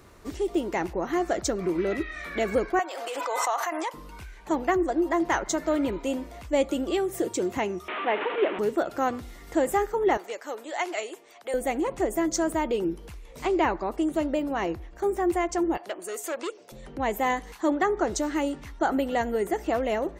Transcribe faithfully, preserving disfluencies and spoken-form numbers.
Khi tình cảm của hai vợ chồng đủ lớn để vượt qua những biến cố khó khăn nhất, Hồng Đăng vẫn đang tạo cho tôi niềm tin về tình yêu, sự trưởng thành và trách nhiệm với vợ con. Thời gian không làm việc hầu như anh ấy đều dành hết thời gian cho gia đình. Anh Đào có kinh doanh bên ngoài, không tham gia trong hoạt động giới showbiz. Ngoài ra, Hồng Đăng còn cho hay vợ mình là người rất khéo léo,